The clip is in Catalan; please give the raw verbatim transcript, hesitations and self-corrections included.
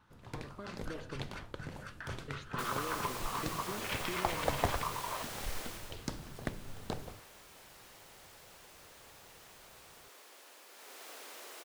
Per part dels treballadors del temple fila de menjar.